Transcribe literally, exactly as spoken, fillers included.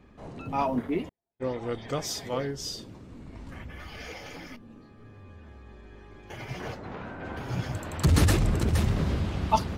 A und B? Ja, wer das weiß. Ach,